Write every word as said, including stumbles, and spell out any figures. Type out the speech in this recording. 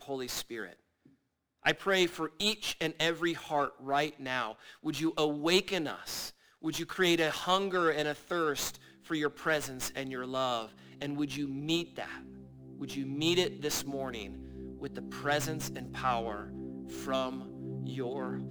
Holy Spirit. I pray for each and every heart right now. Would you awaken us? Would you create a hunger and a thirst for your presence and your love? And would you meet that? Would you meet it this morning with the presence and power from your